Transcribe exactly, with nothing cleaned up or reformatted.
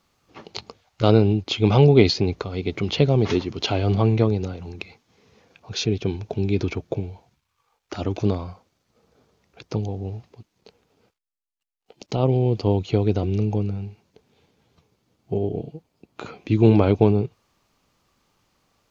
나는 지금 한국에 있으니까 이게 좀 체감이 되지. 뭐 자연 환경이나 이런 게 확실히 좀 공기도 좋고 다르구나 그랬던 거고. 뭐 따로 더 기억에 남는 거는 뭐 그 미국 말고는